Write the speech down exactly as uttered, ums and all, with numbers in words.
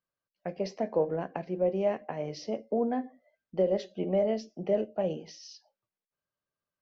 Aquesta cobla arribaria a ésser una de les primeres del país.